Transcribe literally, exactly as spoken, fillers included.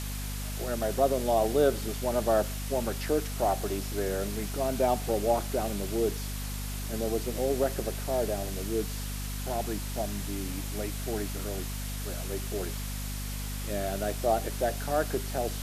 where my brother-in-law lives is one of our former church properties there, and we'd gone down for a walk down in the woods, and there was an old wreck of a car down in the woods, probably from the late forties or early, yeah, late forties. And I thought, if that car could tell